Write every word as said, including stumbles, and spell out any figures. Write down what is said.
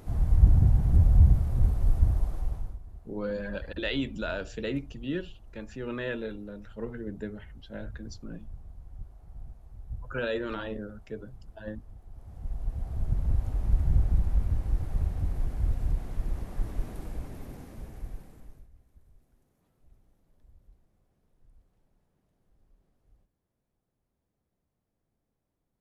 والعيد، لا في العيد الكبير كان في اغنيه لل- للخروف اللي بيتذبح، مش عارف كان اسمها ايه. بكره العيد ونعيد كده. أيوة.